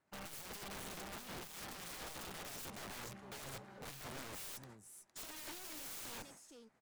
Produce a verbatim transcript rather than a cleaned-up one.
Next change.